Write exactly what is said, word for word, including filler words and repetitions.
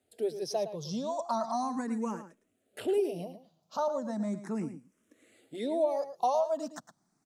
to his disciples, you are already what? Clean. How were they made clean? You are already